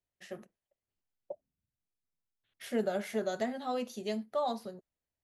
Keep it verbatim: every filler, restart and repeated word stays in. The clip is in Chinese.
是是的，是的，但是它会提前告诉你。